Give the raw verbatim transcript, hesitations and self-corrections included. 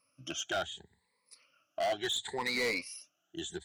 Discussion. August twenty-eighth is the